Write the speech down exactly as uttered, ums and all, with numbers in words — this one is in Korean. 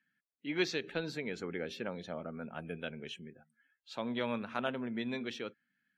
이것에 편승해서 우리가 신앙생활하면 안 된다는 것입니다. 성경은 하나님을 믿는 것이